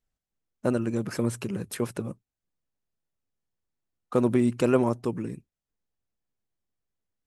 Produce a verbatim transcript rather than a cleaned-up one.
انا اللي جايب خمس كيلات، شفت بقى. كانوا بيتكلموا على التوب لين.